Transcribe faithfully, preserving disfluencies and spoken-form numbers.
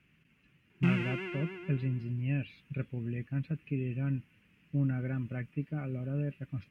Malgrat tot, els enginyers republicans adquiriren una gran pràctica a l'hora de reconstruir